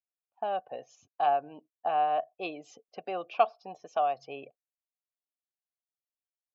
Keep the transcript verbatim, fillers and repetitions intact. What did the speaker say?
purpose um, uh, is to build trust in society